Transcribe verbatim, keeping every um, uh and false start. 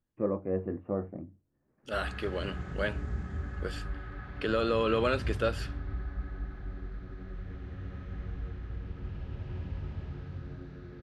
todo lo que es el surfing. Ah, qué bueno. Bueno, pues que lo, lo, lo bueno es que estás